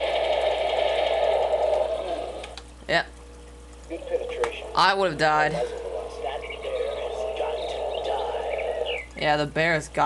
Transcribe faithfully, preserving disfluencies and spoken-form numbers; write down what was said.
Yeah. Good penetration. I would have died. Yeah, the bear's got